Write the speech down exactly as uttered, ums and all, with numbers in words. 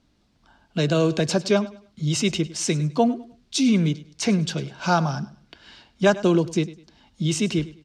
嚟到第七章，以斯帖成功誅滅清除哈曼。一到六節，以斯帖